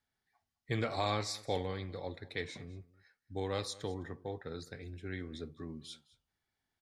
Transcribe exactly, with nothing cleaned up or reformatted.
In the hours following the altercation, Boras told reporters the injury was a bruise.